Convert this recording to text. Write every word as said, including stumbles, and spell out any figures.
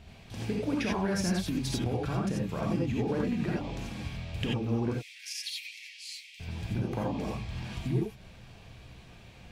Pick which R S S feeds to pull content from and you're ready to go. Don't know what it is? No problem. You're